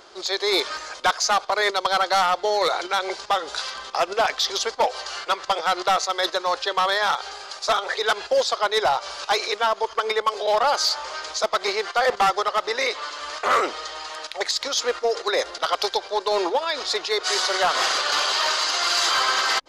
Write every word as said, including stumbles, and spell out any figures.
City, daksa pa rin ang mga naghahabol ng paghanda, excuse me po, ng panghanda sa medianoche mamaya. Sa ang ilan po sa kanila ay inabot ng limang oras sa paghihintay bago nakabili. Excuse me po ulit, nakatutok po doon, why si J P Soriano?